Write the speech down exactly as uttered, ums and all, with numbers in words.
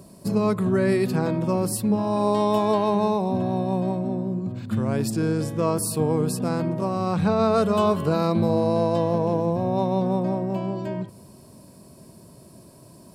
The great and the small, Christ is the source and the head of them all.